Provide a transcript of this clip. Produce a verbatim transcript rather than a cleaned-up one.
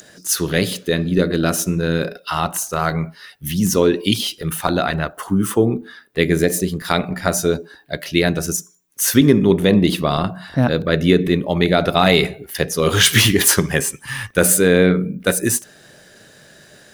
zu Recht der niedergelassene Arzt sagen, wie soll ich im Falle einer Prüfung der gesetzlichen Krankenkasse erklären, dass es zwingend notwendig war, ja. äh, bei dir den Omega drei Fettsäurespiegel zu messen. Das, äh, das ist